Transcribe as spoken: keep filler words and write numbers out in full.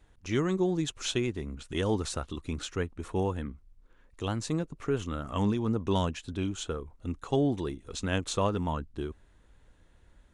During all these proceedings the elder sat looking straight before him, glancing at the prisoner only when obliged to do so, and coldly as an outsider might do.